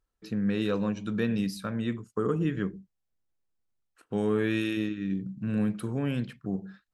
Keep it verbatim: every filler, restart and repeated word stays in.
e meia longe do Benício, amigo, foi horrível. Foi muito ruim, tipo.